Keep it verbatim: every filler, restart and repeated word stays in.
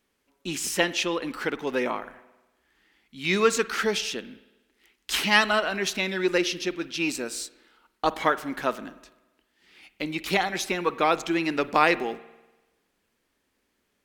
essential and critical they are. You as a Christian cannot understand your relationship with Jesus apart from covenant. And you can't understand what God's doing in the Bible